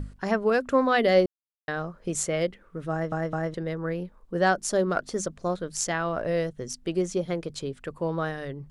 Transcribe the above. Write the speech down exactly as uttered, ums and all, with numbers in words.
"I have worked all my days now," he said, revived to memory, "without so much as a plot of sour earth as big as your handkerchief to call my own.